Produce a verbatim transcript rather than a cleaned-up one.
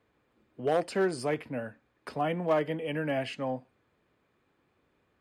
Walter Zeichner, Kleinwagen International